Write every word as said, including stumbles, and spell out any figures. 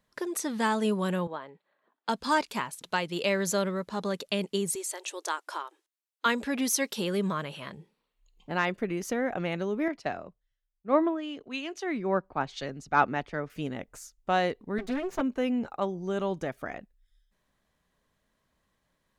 Welcome to Valley one oh one, a podcast by the Arizona Republic and A Z Central dot com. I'm producer Kaylee Monahan. And I'm producer Amanda Luberto. Normally, we answer your questions about Metro Phoenix, but we're doing something a little different.